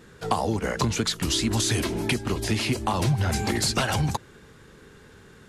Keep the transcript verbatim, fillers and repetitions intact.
Ahora con su exclusivo serum que protege aún antes para un...